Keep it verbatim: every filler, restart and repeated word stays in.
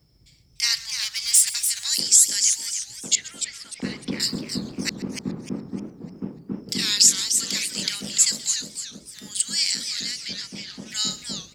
در مقابل سمت ما ایستاده بود. شروع به صحبت کرد. ترس و تهدیدآمیز خود موضوع اهانت به نابغه‌ها را